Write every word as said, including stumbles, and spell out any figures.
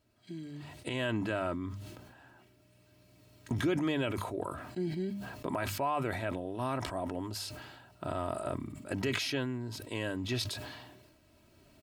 Mm. And um, good men at a core. Mm-hmm. But my father had a lot of problems, uh, um, addictions, and just